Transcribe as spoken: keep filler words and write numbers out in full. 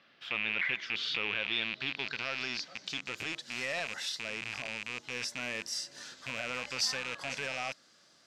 I mean, the pitch was so heavy and people could hardly keep their feet. Yeah, we're sliding all over the place now. It's weather up this side of the country a lot.